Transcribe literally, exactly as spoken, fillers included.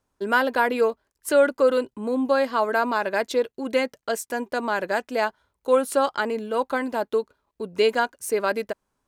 माल गाडयो चड करून मुंबय हावड़ा मार्गाचेर उदेंत अस्तंत मार्गांतल्या कोळसो आनी लोखंड धातूक उद्देगांक सेवा दितात.